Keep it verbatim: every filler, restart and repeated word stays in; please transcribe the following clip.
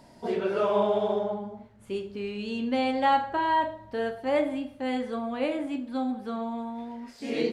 Si tu y mets la pâte, fais-y faisons et zip zon zon.